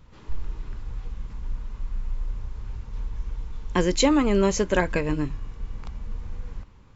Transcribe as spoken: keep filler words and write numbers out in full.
а зачем они носят раковины